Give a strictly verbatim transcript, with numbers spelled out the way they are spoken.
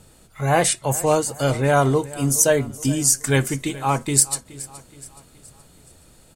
Rash offers a rare look inside these graffiti artists.